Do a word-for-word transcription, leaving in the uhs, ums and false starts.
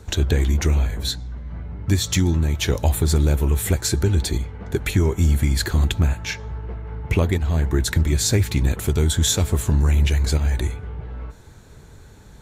to daily drives. This dual nature offers a level of flexibility that pure E Vs can't match. Plug-in hybrids can be a safety net for those who suffer from range anxiety.